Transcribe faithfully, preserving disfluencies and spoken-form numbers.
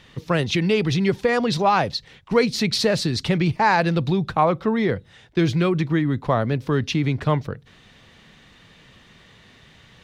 friends, your neighbors, and your family's lives. Great successes can be had in the blue-collar career. There's no degree requirement for achieving comfort.